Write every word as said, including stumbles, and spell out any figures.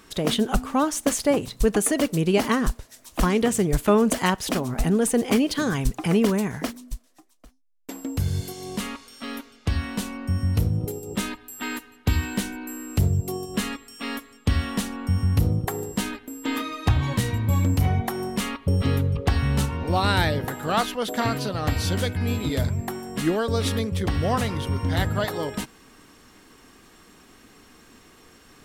station across the state with the Civic Media app. Find us in your phone's app store and listen anytime, anywhere. Live across Wisconsin on Civic Media, you're listening to Mornings with Pat Kreitlow.